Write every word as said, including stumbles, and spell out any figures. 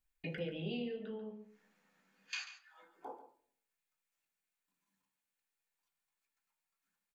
Tem período?